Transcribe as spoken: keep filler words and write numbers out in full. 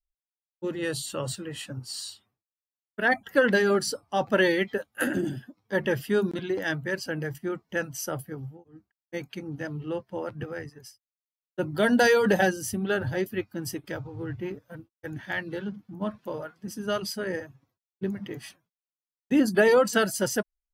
Spurious oscillations. Practical diodes operate at a few milliamperes and a few tenths of a volt, making them low power devices. The gun diode has a similar high frequency capability and can handle more power. This is also a limitation. These diodes are susceptible